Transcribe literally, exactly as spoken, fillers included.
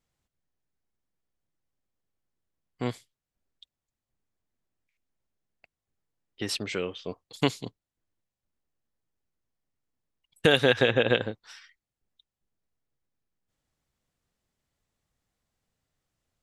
Hı, geçmiş olsun.